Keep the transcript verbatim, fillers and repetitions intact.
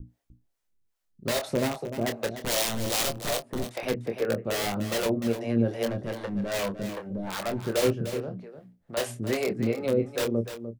لا بصراحة كنت قاعد بتابع يعني لقطات في حتة كده، فعمال أقوم من هنا لهنا أكلم ده وأكلم ده، عملت دوشة كده بس زهقت مني وقلت يلا